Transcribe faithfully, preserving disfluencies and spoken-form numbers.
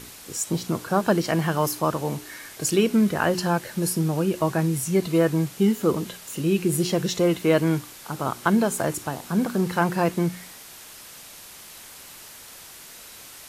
ist nicht nur körperlich eine Herausforderung. Das Leben, der Alltag müssen neu organisiert werden, Hilfe und Pflege sichergestellt werden. Aber anders als bei anderen Krankheiten